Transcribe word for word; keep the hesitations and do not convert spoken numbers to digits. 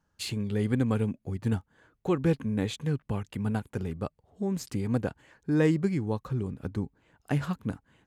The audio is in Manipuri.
ꯏꯁꯤꯡ ꯂꯩꯕꯅ ꯃꯔꯝ ꯑꯣꯏꯗꯨꯅ ꯀꯣꯔꯕꯦꯠ ꯅꯦꯁꯅꯦꯜ ꯄꯥꯔꯛꯀꯤ ꯃꯅꯥꯛꯇ ꯂꯩꯕ ꯍꯣꯝꯁ꯭ꯇꯦ ꯑꯃꯗ ꯂꯩꯕꯒꯤ ꯋꯥꯈꯜꯂꯣꯟ ꯑꯗꯨ ꯑꯩꯍꯥꯛꯅ